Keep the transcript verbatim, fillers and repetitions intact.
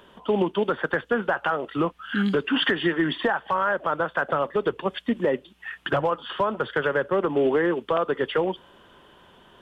tourne autour de cette espèce d'attente-là, mm. de tout ce que j'ai réussi à faire pendant cette attente-là, de profiter de la vie, puis d'avoir du fun parce que j'avais peur de mourir ou peur de quelque chose.